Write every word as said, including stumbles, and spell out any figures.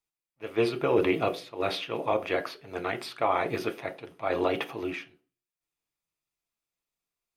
The visibility of celestial objects in the night sky is affected by light pollution.